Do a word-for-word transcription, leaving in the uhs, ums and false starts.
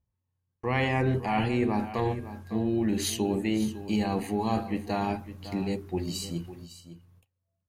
Brian arrive à temps pour le sauver et avouera plus tard qu'il est policier.